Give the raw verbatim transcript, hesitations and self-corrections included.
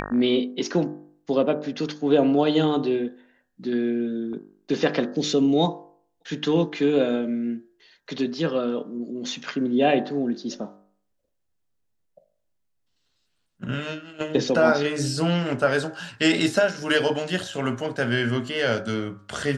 Mais est-ce qu'on pourrait pas plutôt trouver un moyen de, de, de faire qu'elle consomme moins plutôt que, euh, que de dire euh, on, on supprime l'I A et tout, on l'utilise pas. Hum, Qu'est-ce que t'en t'as penses? raison, t'as raison. Et, et ça, je voulais rebondir sur le point que tu avais évoqué euh, de prévenir